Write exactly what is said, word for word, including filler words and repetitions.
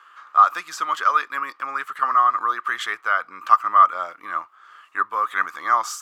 Uh, thank you so much, Elliot and Emily, for coming on. I really appreciate that and talking about, uh, you know, your book and everything else.